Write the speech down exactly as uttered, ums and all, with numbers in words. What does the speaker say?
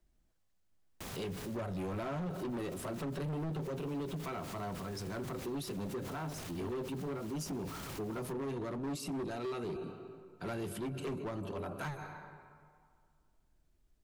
Eh, Guardiola, me faltan tres minutos, cuatro minutos para, para, para que se acabe el partido y se mete atrás, y es un equipo grandísimo, con una forma de jugar muy similar a la de, a la de Flick en cuanto al ataque.